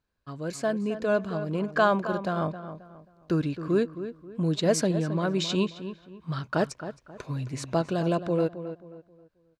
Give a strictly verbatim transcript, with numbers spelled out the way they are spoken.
आवर्सांत नितळ भावनेन काम करतां हांव, तरीकय म्हज्या संयमाविशीं म्हाकाच भंय दिसपाक लागला पळय.